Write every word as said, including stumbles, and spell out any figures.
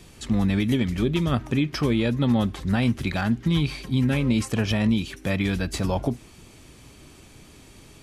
smo u Nevidljivim ljudima priču o jednom od najintrigantnijih i najneistraženijih perioda celokupnog